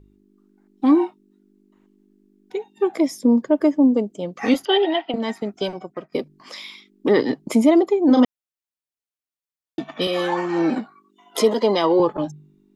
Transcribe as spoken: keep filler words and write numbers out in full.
Mm, sí, creo que es un, creo que es un buen tiempo. Yo estoy en el gimnasio un tiempo porque, eh, sinceramente, no me, eh, siento que me aburro.